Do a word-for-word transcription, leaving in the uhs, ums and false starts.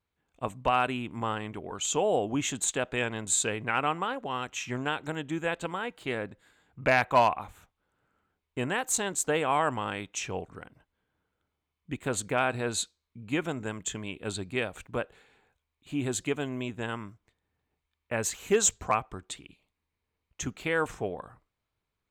of body, mind, or soul, we should step in and say, not on my watch. You're not going to do that to my kid. Back off. In that sense, they are my children because God has given them to me as a gift, but He has given me them as His property to care for